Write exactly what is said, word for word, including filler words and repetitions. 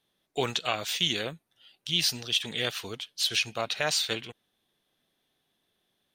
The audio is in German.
und A vier Gießen Richtung Erfurt zwischen Bad Hersfeld und